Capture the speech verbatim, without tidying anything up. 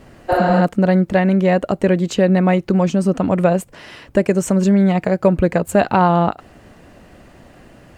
na ten ranní trénink jet a ty rodiče nemají tu možnost ho tam odvést, tak je to samozřejmě nějaká komplikace a